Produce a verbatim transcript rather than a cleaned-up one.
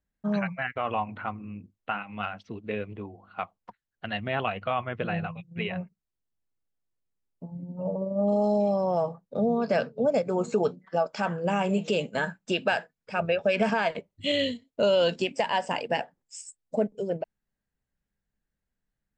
ครั้งหน้าก็ลองทำตามอ่าสูตรเดิมดูครับอันไหนไม่อร่อยก็ไม่เป็นอ๋ไรเราก็เปลี่ยนอ อ๋อโอ้แต่โอ้แต่ดูสูตรเราทำได้นี่เก่งนะจิ๊บอะทำไม่ค่อยได้เออจิ๊บจะอาศัยแบบคนอื่น